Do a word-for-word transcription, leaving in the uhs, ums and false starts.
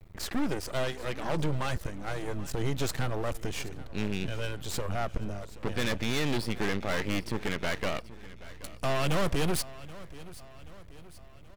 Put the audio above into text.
screw this, I like I'll do my thing. I and so he just kind of left the shit, mm-hmm. and then it just so happened that. But then know, at the end of Secret Empire, he took it back up. Uh, no, at the end of.